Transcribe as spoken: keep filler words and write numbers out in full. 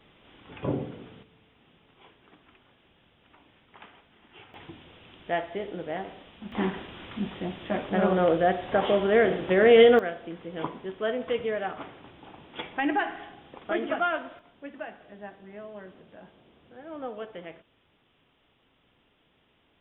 That's it in the back. Okay. Okay. I don't know, that stuff over there is very interesting to him. Just let him figure it out. Find a bug. Find your bug. Where's the bug? Is that real or is it the... I don't know what the heck.